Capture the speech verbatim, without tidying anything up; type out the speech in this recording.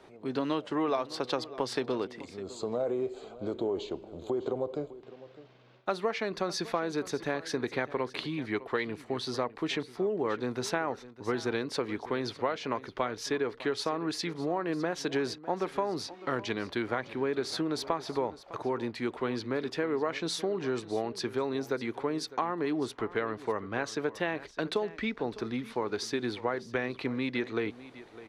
We do not rule out such a possibility. As Russia intensifies its attacks in the capital Kyiv, Ukrainian forces are pushing forward in the south. Residents of Ukraine's Russian-occupied city of Kherson received warning messages on their phones, urging them to evacuate as soon as possible. According to Ukraine's military, Russian soldiers warned civilians that Ukraine's army was preparing for a massive attack and told people to leave for the city's right bank immediately.